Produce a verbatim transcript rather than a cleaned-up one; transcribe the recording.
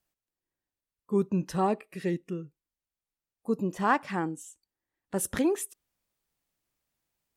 Guten Tag, Gretel. Guten Tag, Hans. Was bringst